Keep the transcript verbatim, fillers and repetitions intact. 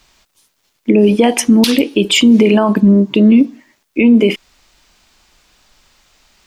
Le yatmoul est une des langues ndu, une des